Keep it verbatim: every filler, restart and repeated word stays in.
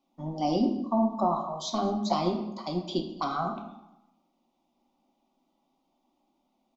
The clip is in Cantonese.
你幫個後生仔睇跌打